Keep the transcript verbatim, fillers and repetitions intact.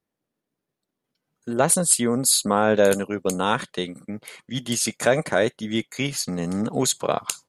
Lassen Sie uns mal darüber nachdenken, wie diese Krankheit, die wir Krise nennen, ausbrach.